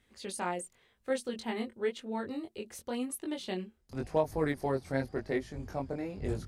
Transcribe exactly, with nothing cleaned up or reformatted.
exercise. First Lieutenant Rich Wharton explains the mission. The twelve forty-fourth Transportation Company is